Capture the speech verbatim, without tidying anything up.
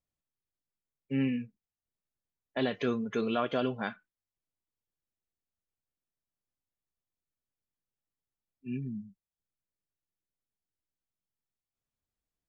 Ừ. Đây là trường trường lo cho luôn hả? Ừ.